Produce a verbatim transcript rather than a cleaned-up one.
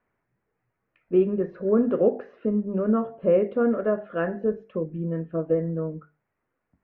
Wegen des hohen Drucks finden nur noch Pelton- oder Francis-Turbinen Verwendung.